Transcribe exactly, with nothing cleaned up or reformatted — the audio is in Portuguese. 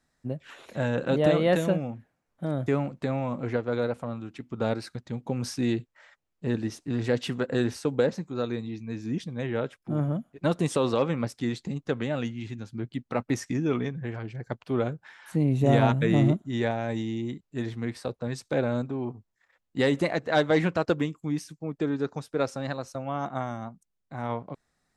né? É, eu E tenho, aí tenho essa... um, Ah, tem um, tem um, eu já vi a galera falando do tipo da Área cinquenta e um como se eles, eles já tiver, eles soubessem que os alienígenas existem, né? Já, tipo, aham, não tem só os OVNIs, mas que eles têm também alienígenas meio que para pesquisa ali, né? Já, já capturaram. sim, E já, aí, aham, e aí eles meio que só estão esperando. E aí, tem, aí vai juntar também com isso, com teoria da conspiração em relação a, a, a